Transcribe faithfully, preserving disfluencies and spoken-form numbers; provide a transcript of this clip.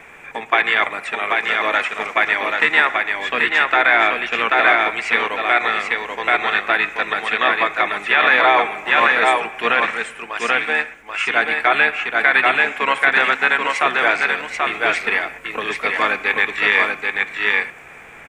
Compania Națională Inovarea și Compania Oltenia, solicitarea celor de la Comisia Europeană, Fondul Monetar Internațional, Banca Mondială, erau restructurări și radicale, care din punctul nostru de vedere nu salvează industria producătoare de energie